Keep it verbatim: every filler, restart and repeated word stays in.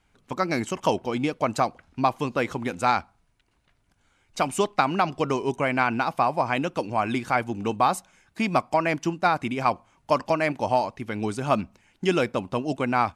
và các ngành xuất khẩu có ý nghĩa quan trọng mà phương Tây không nhận ra. Trong suốt tám năm quân đội Ukraine nã pháo vào hai nước Cộng hòa ly khai vùng Donbass, khi mà con em chúng ta thì đi học, còn con em của họ thì phải ngồi dưới hầm, như lời Tổng thống Ukraine